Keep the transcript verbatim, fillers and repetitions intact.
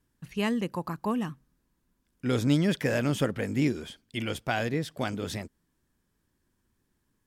de Coca-Cola. Los niños quedaron sorprendidos y los padres cuando se